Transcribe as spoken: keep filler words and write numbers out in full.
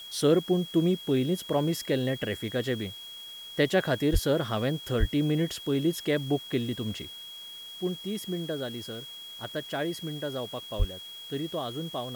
Sir पूण तुमी पयलींच प्रॉमिस केल्लें ट्रॅफिकाचेंबी. तेच्या खातीर सर हांवेन थर्टी मिनिट्स पयलींच कॅब बूक केल्ली तुमची. पूण तीस मिण्टां जालीं सर, आतां चाळीस मिण्टां जावपाक पावल्यांत, तरी तो आजून पावना.